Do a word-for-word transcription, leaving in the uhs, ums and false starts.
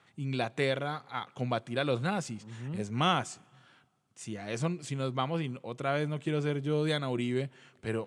Inglaterra a combatir a los nazis. Uh-huh. Es más, si a eso, si nos vamos, y otra vez no quiero ser yo Diana Uribe, pero